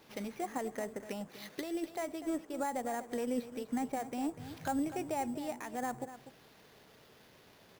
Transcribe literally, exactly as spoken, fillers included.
आसानी से हल कर सकते हैं। प्लेलिस्ट आ जाएगी, उसके बाद अगर आप प्लेलिस्ट देखना चाहते हैं कम्युनिटी टैब भी है, अगर आपको